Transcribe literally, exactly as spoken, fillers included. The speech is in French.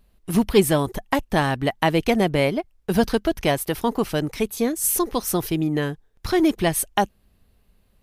vous présente À table avec Annabelle, votre podcast francophone chrétien cent pour cent féminin. Prenez place à